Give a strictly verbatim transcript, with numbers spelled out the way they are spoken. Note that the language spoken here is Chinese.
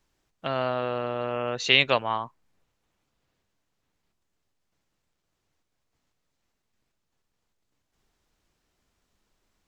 呃，谐音梗吗？